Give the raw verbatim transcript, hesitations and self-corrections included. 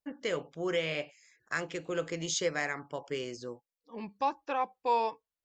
oppure anche quello che diceva era un po' peso? Un po' troppo,